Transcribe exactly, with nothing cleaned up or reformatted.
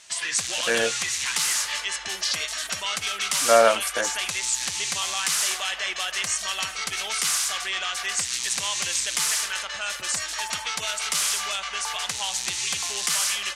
ايه لا لا مستحيل.